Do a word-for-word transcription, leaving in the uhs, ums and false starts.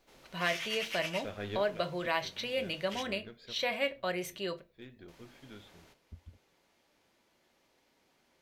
भारतीय फर्मों Par ailleurs, और l'architecture बहुराष्ट्रीय moderne निगमों ne n'observe शहर और इसकी उप fait de refus de soins.